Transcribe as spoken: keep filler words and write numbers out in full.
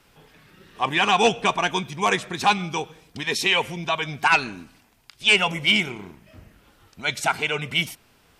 Abrirá la boca para continuar expresando mi deseo fundamental. Quiero vivir. No exagero ni pizco.